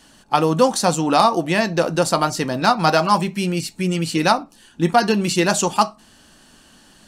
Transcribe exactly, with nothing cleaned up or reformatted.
Alors, donc, ça joue là, ou bien, dans sa bonne semaine là, madame là, on vit pini monsieur là, les pas de monsieur là, sur hak,